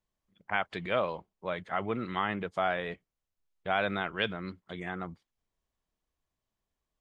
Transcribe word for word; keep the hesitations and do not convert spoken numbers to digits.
have to go. Like I wouldn't mind if I got in that rhythm again of